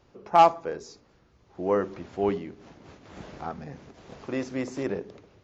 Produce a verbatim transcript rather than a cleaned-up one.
the prophets who were before you. Amen. Please be seated.